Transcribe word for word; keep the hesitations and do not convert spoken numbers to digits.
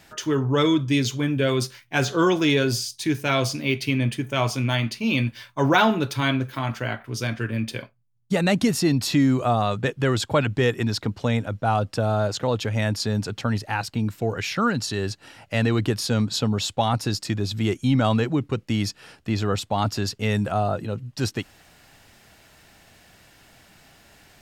to erode these windows as early as two thousand eighteen and two thousand nineteen, around the time the contract was entered into. Yeah, and that gets into, uh, there was quite a bit in this complaint about uh, Scarlett Johansson's attorneys asking for assurances, and they would get some some responses to this via email, and they would put these these responses in, uh, you know, just the